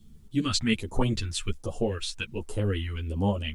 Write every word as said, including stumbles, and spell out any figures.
You must make acquaintance with the horse that will carry you in the morning.